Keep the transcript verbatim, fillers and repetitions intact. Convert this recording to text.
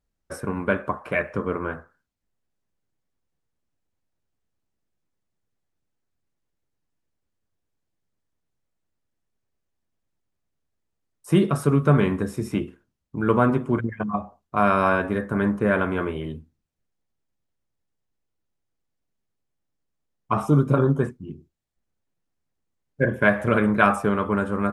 essere un bel pacchetto per me. Sì, assolutamente, sì, sì. Lo mandi pure a- a- direttamente alla mia mail. Assolutamente sì. Perfetto, la ringrazio, una buona giornata.